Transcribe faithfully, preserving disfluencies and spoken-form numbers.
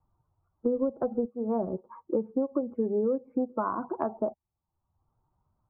We would appreciate if you contribute feedback at the